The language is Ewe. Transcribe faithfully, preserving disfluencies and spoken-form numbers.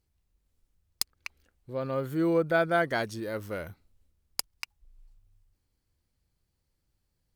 Ʋɔnɔviwo dada gadzi eve.